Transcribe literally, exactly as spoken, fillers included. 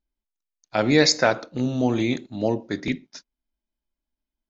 Havia estat un molí molt petit.